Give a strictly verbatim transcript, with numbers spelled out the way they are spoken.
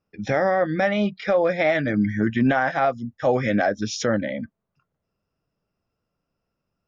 There are many Kohanim who do not have Cohen as a surname.